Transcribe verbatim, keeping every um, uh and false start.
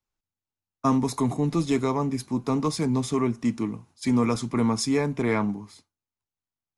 Ambos conjuntos llegaban disputándose no solo el título, sino la supremacía entre ambos.